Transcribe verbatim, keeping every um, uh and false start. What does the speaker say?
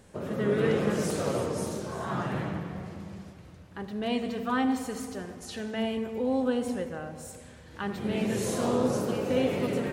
for the ruin of souls. Amen. And may the divine assistance remain always with us, and may the souls of the faithful